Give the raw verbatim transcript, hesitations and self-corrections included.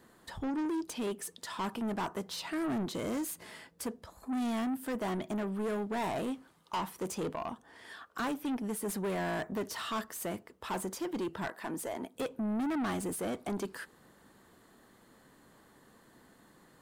totally takes talking about the challenges to plan for them in a real way off the table. I think this is where the toxic positivity part comes in. It minimizes it and decreases